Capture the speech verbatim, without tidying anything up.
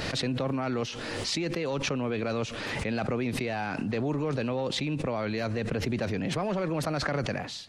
en torno a los siete, ocho, nueve grados en la provincia de Burgos, de nuevo sin probabilidad de precipitaciones. Vamos a ver cómo están las carreteras.